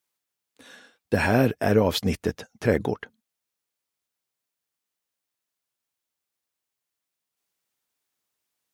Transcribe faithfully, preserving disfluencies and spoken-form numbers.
Det här är avsnittet Trädgård.